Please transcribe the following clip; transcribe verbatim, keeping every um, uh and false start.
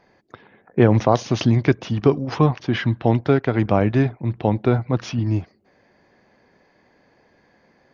Er umfasst das linke Tiberufer zwischen Ponte Garibaldi und Ponte Mazzini.